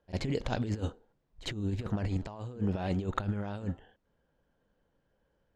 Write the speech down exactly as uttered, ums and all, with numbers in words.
chiếc điện thoại bây giờ, trừ cái việc màn hình to hơn và nhiều camera hơn.